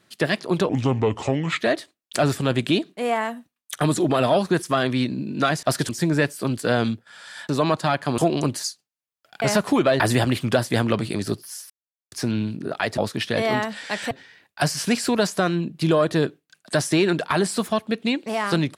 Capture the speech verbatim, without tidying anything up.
direkt unter unseren Balkon gestellt, also von der W G. Ja. Haben uns oben alle rausgesetzt, war irgendwie nice, was uns hingesetzt und ähm, Sommertag haben wir getrunken und ja. das war cool, weil, also wir haben nicht nur das, wir haben glaube ich irgendwie so zehn Items ausgestellt ja, und okay. also es ist nicht so, dass dann die Leute das sehen und alles sofort mitnehmen, ja. sondern die